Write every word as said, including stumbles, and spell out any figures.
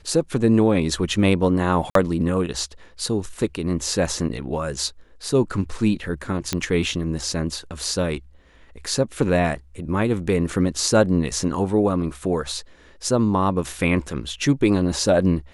except for the noise which Mabel now hardly noticed, so thick and incessant it was, so complete her concentration in the sense of sight. Except for that, it might have been, from its suddenness and overwhelming force, some mob of phantoms trooping on a sudden